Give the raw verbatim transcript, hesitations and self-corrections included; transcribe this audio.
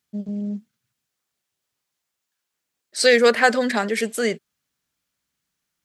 嗯。所以说他通常就是自己